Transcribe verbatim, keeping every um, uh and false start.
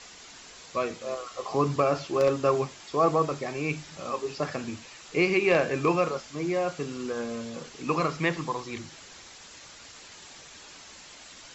طيب آه، خد بقى السؤال دوت سؤال برضك يعني ايه آه، بنسخن بيه. ايه هي اللغة الرسمية في ال- اللغة الرسمية في البرازيل؟